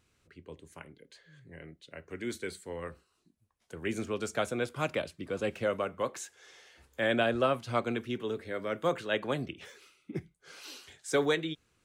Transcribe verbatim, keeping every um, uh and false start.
people to find it. And I produce this for the reasons we'll discuss in this podcast, because I care about books. And I love talking to people who care about books, like Wendy. So Wendy,